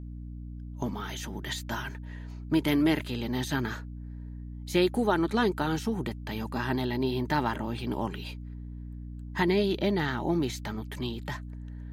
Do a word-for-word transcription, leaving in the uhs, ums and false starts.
Omaisuudestaan. Miten merkillinen sana. Se ei kuvannut lainkaan suhdetta, joka hänellä niihin tavaroihin oli. Hän ei enää omistanut niitä.